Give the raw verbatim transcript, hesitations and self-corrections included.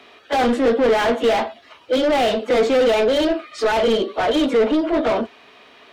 更是不了解。因为这些原因，所以我一直听不懂